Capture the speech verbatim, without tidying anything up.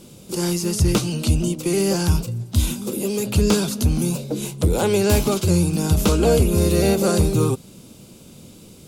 Guys, I say, can you pay out? Oh, you make you love to me. You got me like cocaine, I follow you wherever you go.